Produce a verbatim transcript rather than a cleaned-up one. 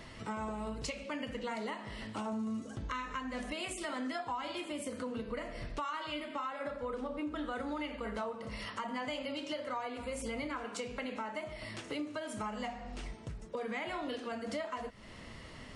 Check பண்றதுக்குலாம் இல்ல. அந்த ஃபேஸ்ல வந்து ஆயிலி ஃபேஸ் இருக்கவங்களுக்கு கூட பால் எடு பாலோட போடும்போது பிம்பிள் வருமோன்னு எனக்கு ஒரு டவுட். அதனால தான் எங்க வீட்டுல இருக்கிற ஆயிலி ஃபேஸ் இல்லைன்னு நான் அவருக்கு செக் பண்ணி பார்த்தேன், பிம்பிள்ஸ் வரல. ஒருவேளை உங்களுக்கு வந்துட்டு அது